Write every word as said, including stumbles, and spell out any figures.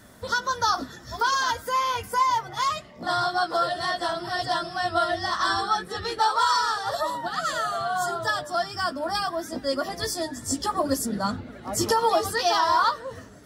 한 번 더. five, six, seven, eight. 너만 몰라 정말 정말 몰라. I want to be the one. 진짜 저희가 노래하고 있을 때 이거 해주시는지 지켜보겠습니다. 지켜보고 있을까요?